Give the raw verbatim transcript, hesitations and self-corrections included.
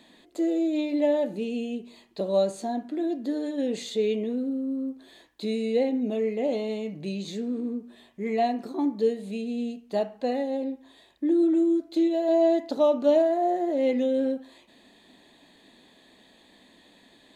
T'es la vie, trop simple de chez nous. Tu aimes les bijoux, la grande vie t'appelle. Loulou, tu es trop belle.